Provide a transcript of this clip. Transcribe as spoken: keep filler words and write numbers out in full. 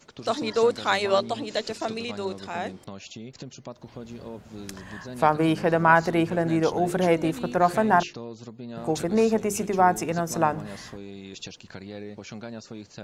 Toch niet doodgaan, je wilt toch niet dat je familie doodgaat? Vanwege de maatregelen die de overheid heeft getroffen na de COVID negentien situatie in ons land